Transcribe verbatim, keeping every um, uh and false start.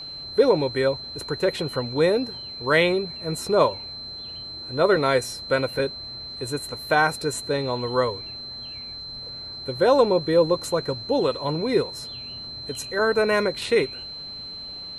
Velomobile is protection from wind, rain, and snow. Another nice benefit is it's the fastest thing on the road. The Velomobile looks like a bullet on wheels. Its aerodynamic shape